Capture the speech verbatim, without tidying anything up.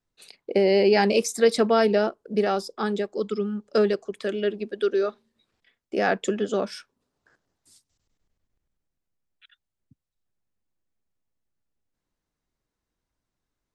Ee, yani ekstra çabayla biraz ancak o durum öyle kurtarılır gibi duruyor. Diğer türlü zor.